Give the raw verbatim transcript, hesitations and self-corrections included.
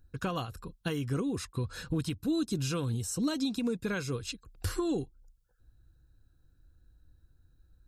шоколадку, а игрушку. Ути-пути, Джонни, сладенький мой пирожочек. Тьфу!